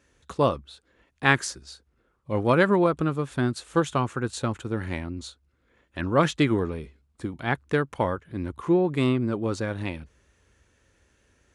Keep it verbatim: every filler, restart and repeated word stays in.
clubs, axes, or whatever weapon of offense first offered itself to their hands, and rushed eagerly to act their part in the cruel game that was at hand.